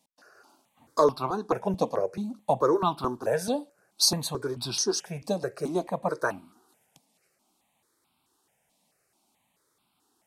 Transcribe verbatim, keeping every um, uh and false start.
El treball per compte propi o per una altra empresa sense autorització escrita d'aquella que pertany.